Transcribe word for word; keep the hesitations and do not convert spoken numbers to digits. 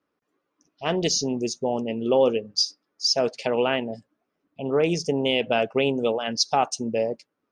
Anderson was born in Lawrence, South Carolina, and raised in nearby Greenville and Spartanburg.